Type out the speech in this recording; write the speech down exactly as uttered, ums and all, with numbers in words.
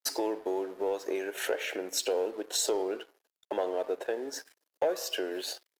scoreboard was a refreshment stall which sold, among other things, oysters.